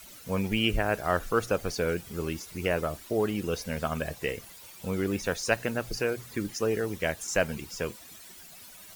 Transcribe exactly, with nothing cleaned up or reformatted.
when we had our first episode released, we had about forty listeners on that day. When we released our second episode, two weeks later, we got seventy. So